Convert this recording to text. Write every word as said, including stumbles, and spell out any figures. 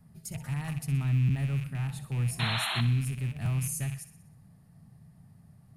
To add to my metal crash course list, the music of El Sexto.